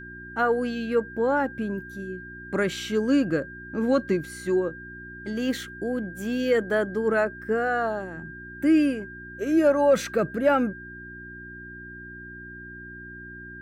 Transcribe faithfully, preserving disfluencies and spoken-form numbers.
А у ее папеньки прощелыга, вот и все. Лишь у деда дурака ты, Ерошка, прям